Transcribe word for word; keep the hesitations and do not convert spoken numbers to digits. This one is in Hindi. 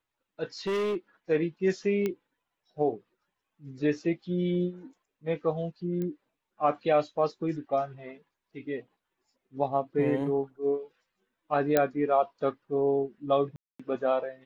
अच्छे तरीके से हो। जैसे कि मैं कहूँ कि आपके आसपास कोई दुकान है, ठीक है, वहां पे हम्म। लोग आधी आधी रात तक लाउड म्यूजिक बजा रहे हैं,